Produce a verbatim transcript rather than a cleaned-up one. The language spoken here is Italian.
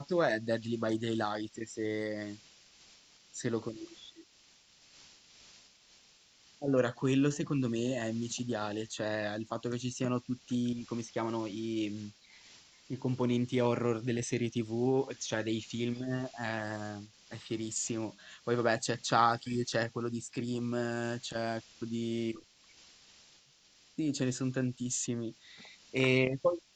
fatto è Deadly by Daylight, se, se lo conosci. Allora, quello secondo me è micidiale, cioè il fatto che ci siano tutti, come si chiamano, i, i componenti horror delle serie T V, cioè dei film, è, è fierissimo. Poi vabbè c'è Chucky, c'è quello di Scream, c'è quello di... Sì, ce ne sono tantissimi. E poi